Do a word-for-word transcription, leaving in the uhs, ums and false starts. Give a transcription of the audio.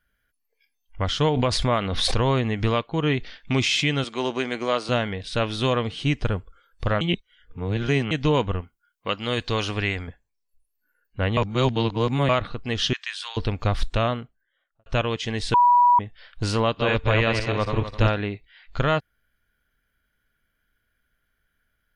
Вошел Басманов, стройный, белокурый мужчина с голубыми глазами, со взором хитрым, проникновенным и добрым в одно и то же время. На нем был голубой бархатный, шитый золотом кафтан, отороченный с***ми, с золотой опояской вокруг талии, красный